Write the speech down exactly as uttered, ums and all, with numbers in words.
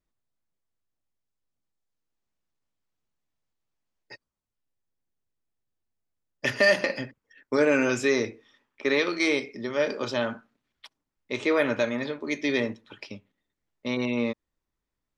Bueno, no sé. Creo que yo me, o sea, es que bueno, también es un poquito diferente porque